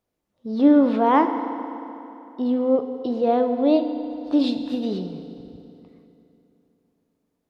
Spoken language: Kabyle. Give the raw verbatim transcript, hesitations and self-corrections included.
Yuba yewwi tijeǧǧigin.